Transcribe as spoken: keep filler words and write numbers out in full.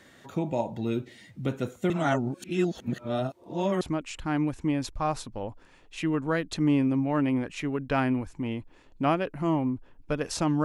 cobalt blue, but the third one I really as much time with me as possible. She would write to me in the morning that she would dine with me, not at home, but at some